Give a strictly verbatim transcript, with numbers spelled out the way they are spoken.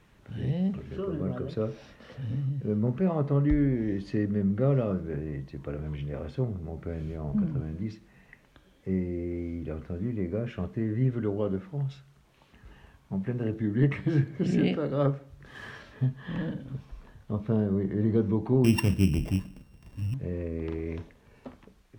Ouais. Je pas mal comme ça. Euh, mon père a entendu ces mêmes gars-là, c'était pas la même génération, mon père est né en mmh. quatre-vingt-dix, et il a entendu les gars chanter « Vive le roi de France » en pleine République, c'est oui. pas grave. Enfin, oui, et les gars de Bocaux, ils chantaient beaucoup. Mmh. Et